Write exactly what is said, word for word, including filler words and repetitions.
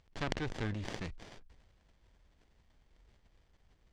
Chapter thirty-six.